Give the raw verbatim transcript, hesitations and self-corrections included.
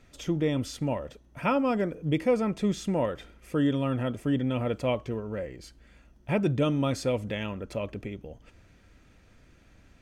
Too damn smart. How am I gonna, because I'm too smart for you to learn how to, for you to know how to talk to a raise. I had to dumb myself down to talk to people.